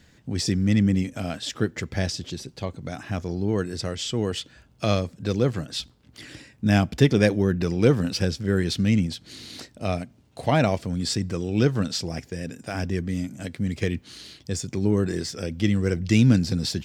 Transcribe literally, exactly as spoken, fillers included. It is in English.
We see many, many uh, scripture passages that talk about how the Lord is our source of deliverance. Now, particularly that word deliverance has various meanings. Uh, quite often when you see deliverance like that, the idea being uh, communicated is that the Lord is uh, getting rid of demons in a situation.